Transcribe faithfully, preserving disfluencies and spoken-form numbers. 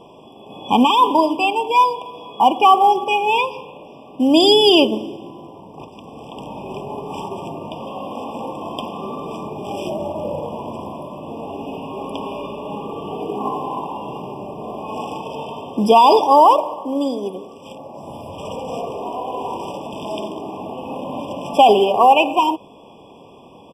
है ना, बोलते हैं ना जल। और क्या बोलते हैं, नीर। जल और नीर। चलिए और एग्जाम्पल